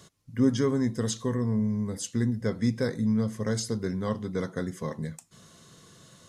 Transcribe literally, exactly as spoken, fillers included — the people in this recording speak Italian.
Due giovani trascorrono una splendida vita in una foresta del nord della California.